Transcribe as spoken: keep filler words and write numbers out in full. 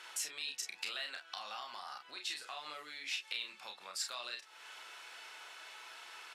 to meet Glen Alama, which is Alma Rouge in Pokemon Scarlet.